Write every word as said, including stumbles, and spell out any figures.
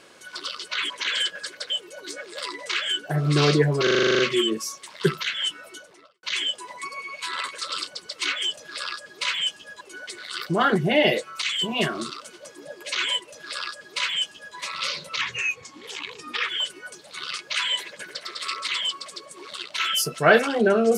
I have no idea how I'm gonna do this. Come on, hit! Damn. Surprisingly, none of those